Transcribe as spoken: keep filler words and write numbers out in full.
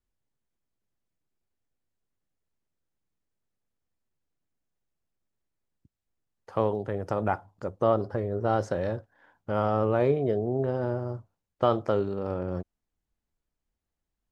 Thường thì người ta đặt cái tên thì người ta sẽ ờ, lấy những ờ, tên từ ờ,